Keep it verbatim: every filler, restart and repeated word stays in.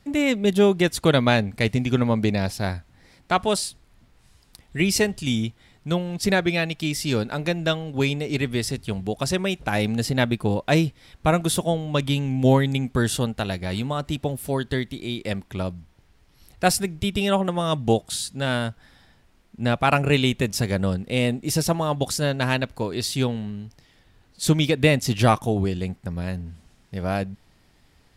Hindi, medyo gets ko naman kahit hindi ko naman binasa. Tapos, recently, nung sinabi nga ni Casey yun, ang gandang way na i-revisit yung book. Kasi may time na sinabi ko, ay, parang gusto kong maging morning person talaga. Yung mga tipong four thirty a.m. club. Tapos nagtitingin ako ng mga books na na parang related sa ganun. And isa sa mga books na nahanap ko is yung sumikat din si Jocko Willink naman. Diba?